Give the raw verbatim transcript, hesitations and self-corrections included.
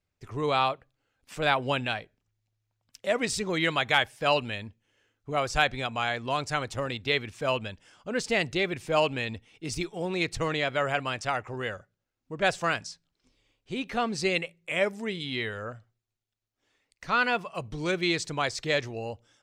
the crew out for that one night. Every single year, my guy Feldman, who I was hyping up, my longtime attorney, David Feldman. Understand, David Feldman is the only attorney I've ever had in my entire career. We're best friends. He comes in every year, kind of oblivious to my schedule,